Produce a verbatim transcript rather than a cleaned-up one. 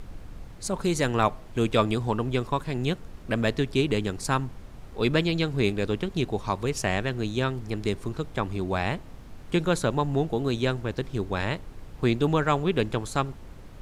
Sau khi sàng lọc, lựa chọn những hộ nông dân khó khăn nhất, đảm bảo tiêu chí để nhận sâm, Ủy ban Nhân dân huyện đã tổ chức nhiều cuộc họp với xã và người dân nhằm tìm phương thức trồng hiệu quả. Trên cơ sở mong muốn của người dân về tính hiệu quả, huyện Tumorong quyết định trồng sâm